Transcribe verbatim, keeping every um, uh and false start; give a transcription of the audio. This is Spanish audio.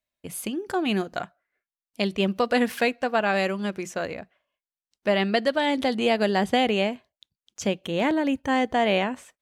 Cinco minutos. El tiempo perfecto para ver un episodio. Pero en vez de ponerte al día con la serie, chequea la lista de tareas